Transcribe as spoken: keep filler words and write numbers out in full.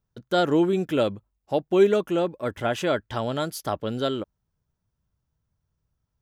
ता rowing club हो पयलो क्लब अठराशे अठ्ठावन त स्थापन जाल्लो.